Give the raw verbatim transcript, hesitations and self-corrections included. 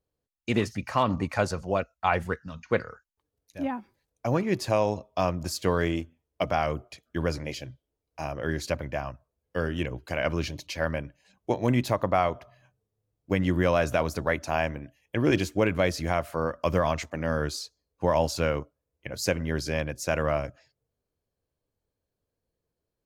it has become because of what I've written on Twitter. Yeah. yeah. I want you to tell um, the story about your resignation um, or your stepping down or, you know, kind of evolution to chairman. When you talk about when you realized that was the right time and, and really just what advice you have for other entrepreneurs who are also, you know, seven years in, et cetera.